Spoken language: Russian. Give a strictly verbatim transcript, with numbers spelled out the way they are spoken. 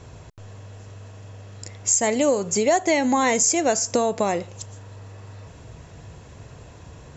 салют девятое мая севастополь